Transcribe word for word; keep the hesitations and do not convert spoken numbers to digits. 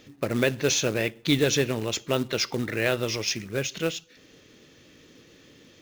permet de saber quines eren les plantes conreades o silvestres